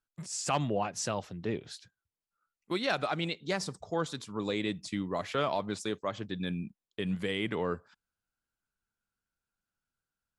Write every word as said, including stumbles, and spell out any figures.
somewhat self-induced. Well, yeah, I mean, yes, of course it's related to Russia. Obviously, if Russia didn't in, invade or